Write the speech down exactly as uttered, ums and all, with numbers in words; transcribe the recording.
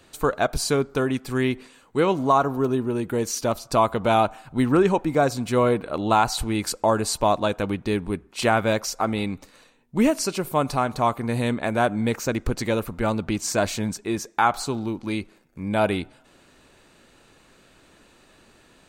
For episode thirty-three. We have a lot of really, really great stuff to talk about. We really hope you guys enjoyed last week's artist spotlight that we did with Javex. I mean, we had such a fun time talking to him, and that mix that he put together for Beyond the Beat Sessions is absolutely nutty.